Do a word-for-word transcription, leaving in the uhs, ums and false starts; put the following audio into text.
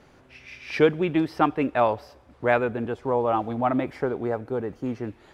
Should we do something else rather than just roll it on? We want to make sure that we have good adhesion